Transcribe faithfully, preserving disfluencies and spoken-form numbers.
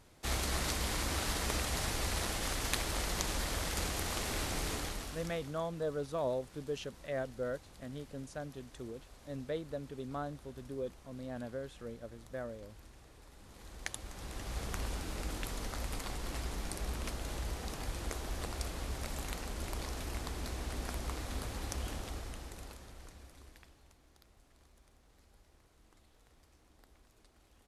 They made known their resolve to Bishop Eadbert, and he consented to it, and bade them to be mindful to do it on the anniversary of his burial.